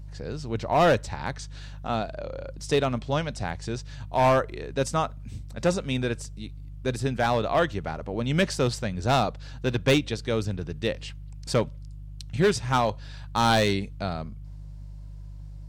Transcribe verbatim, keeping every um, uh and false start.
taxes, which are a tax, uh, state unemployment taxes are. That's not. It doesn't mean that it's that it's invalid to argue about it. But when you mix those things up, the debate just goes into the ditch. So here's how I. Um,